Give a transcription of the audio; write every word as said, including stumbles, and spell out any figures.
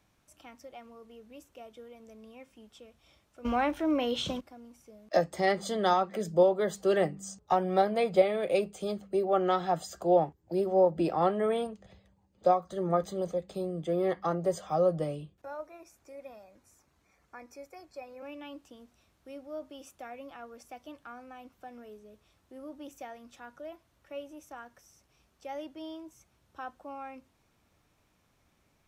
canceled and will be rescheduled in the near future. For more information, coming soon. Attention August Boulder students. On Monday, January eighteenth, we will not have school. We will be honoring Doctor Martin Luther King Junior on this holiday. Boulder students. On Tuesday, January nineteenth, we will be starting our second online fundraiser. We will be selling chocolate, crazy socks, jelly beans, popcorn,